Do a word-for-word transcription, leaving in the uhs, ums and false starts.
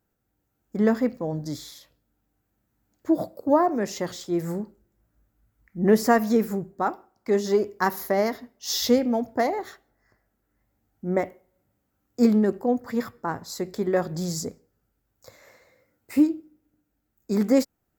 Il leur répondit: « Pourquoi me cherchiez-vous? Ne saviez-vous pas que j'ai affaire chez mon père ?» Mais ils ne comprirent pas ce qu'il leur disait. Puis, ils décidèrent